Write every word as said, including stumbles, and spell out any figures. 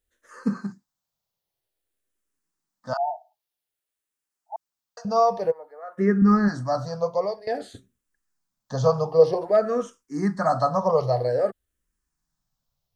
No, pero lo que va haciendo es, va haciendo colonias, que son núcleos urbanos, y tratando con los de alrededor.